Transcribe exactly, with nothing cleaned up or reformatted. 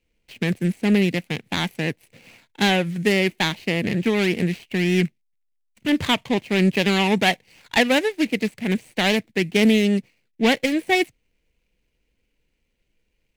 in so many different facets of the fashion and jewelry industry and pop culture in general. But I'd love if we could just kind of start at the beginning. What insights